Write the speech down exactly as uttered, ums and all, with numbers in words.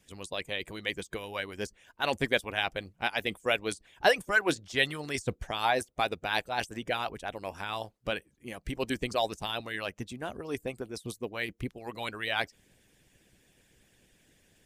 and was like, hey, can we make this go away with this? I don't think that's what happened. I, I think Fred was I think Fred was genuinely surprised by the backlash that he got, which I don't know how, but you know, people do things all the time where you're like, did you not really think that this was the way people were going to react?